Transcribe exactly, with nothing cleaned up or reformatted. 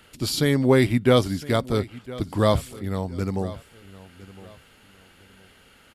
the same way he does it. He's got the, the gruff, you know, minimal.